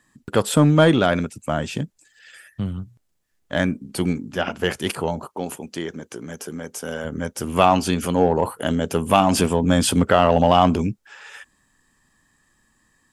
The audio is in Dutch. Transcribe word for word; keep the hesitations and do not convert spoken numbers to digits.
Ik had zo'n medelijden met het meisje. Mm-hmm. En toen ja, werd ik gewoon geconfronteerd met, met, met, uh, met de waanzin van oorlog. En met de waanzin van mensen elkaar allemaal aandoen.